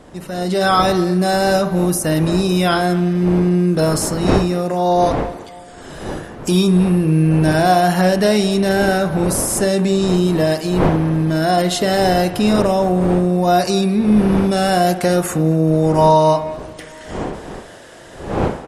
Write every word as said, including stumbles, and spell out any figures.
فجعلناه سميعا بصيرا إنا هديناه السبيل إما شاكرا وإما كفورا